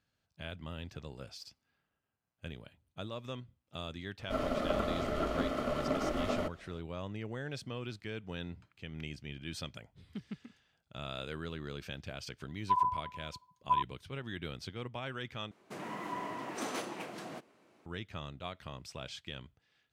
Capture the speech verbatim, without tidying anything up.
Add mine to the list. Anyway, I love them. Uh, the ear tap functionality is really great. The noise cancellation works really well. And the awareness mode is good when Kim needs me to do something. uh, they're really, really fantastic for music, for podcasts, audiobooks, whatever you're doing. So go to buy Raycon. Raycon.com slash skim.